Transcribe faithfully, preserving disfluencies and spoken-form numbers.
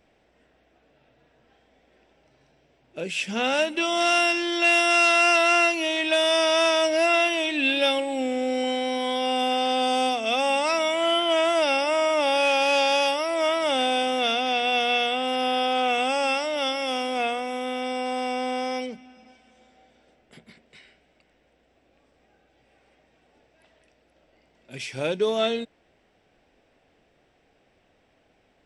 أشهد أن لا إله إلا الله أشهد أن